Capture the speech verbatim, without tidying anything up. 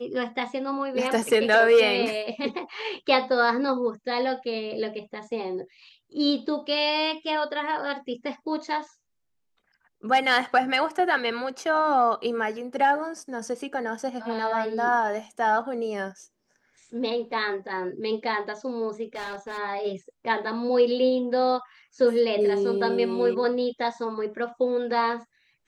lo está haciendo muy Lo bien está porque haciendo creo bien. que, que a todas nos gusta lo que, lo que está haciendo. ¿Y tú qué, qué otras artistas escuchas? Bueno, después me gusta también mucho Imagine Dragons, no sé si conoces, es una Ay, banda de Estados Unidos. me encantan, me encanta su música, o sea, es, cantan muy lindo, sus letras son también muy Sí, bonitas, son muy profundas,